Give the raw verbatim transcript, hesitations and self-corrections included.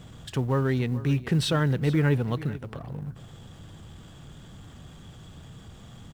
to worry and be concerned that maybe you're not even looking at the problem.